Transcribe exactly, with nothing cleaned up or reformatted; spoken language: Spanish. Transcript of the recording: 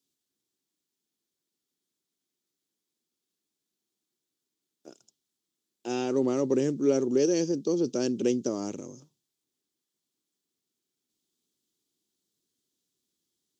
Ah, Romano, por ejemplo, la ruleta en ese entonces estaba en treinta barras.